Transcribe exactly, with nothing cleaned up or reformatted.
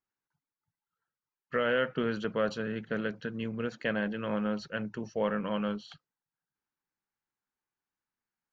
Prior to his departure, he collected numerous Canadian honours and two foreign honours.